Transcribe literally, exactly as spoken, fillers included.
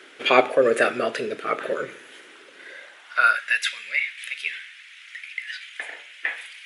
popcorn without melting the popcorn. Uh, that's one way. Thank you.